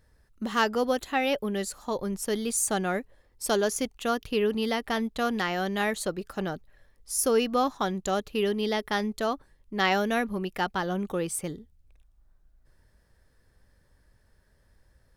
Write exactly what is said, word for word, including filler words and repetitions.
ভাগবথাৰে ঊনৈছ শ ঊনচল্লিছ চনৰ চলচ্চিত্ৰ থিৰুনীলাকান্ত নায়নাৰ ছবিখনত চৈব সন্ত থিৰুনীলাকান্ত নায়নাৰ ভূমিকা পালন কৰিছিল।